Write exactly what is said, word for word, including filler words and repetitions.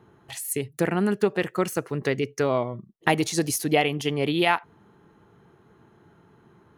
Tornando al tuo percorso, appunto, hai detto hai deciso di studiare ingegneria.